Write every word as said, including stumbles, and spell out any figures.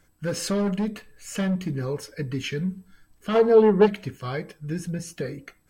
The Sordid Sentinels edition finally rectified this mistake.